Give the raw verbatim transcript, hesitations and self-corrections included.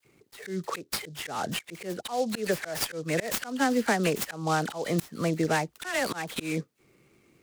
too quick to judge, because I'll be the first to admit it. Sometimes if I meet someone, I'll instantly be like, I don't like you.